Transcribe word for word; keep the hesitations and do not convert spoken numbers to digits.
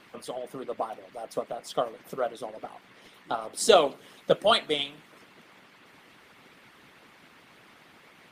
It's all through the Bible. That's what that scarlet thread is all about. Um, so the point being,